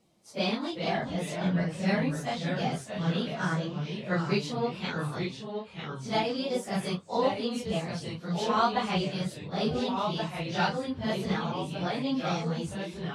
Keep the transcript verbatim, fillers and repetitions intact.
Family therapist and recurring special guest Monique Harding from Ritual Counseling. Today we are discussing all things parenting, from child behaviours, labelling kids, juggling personalities, blending families,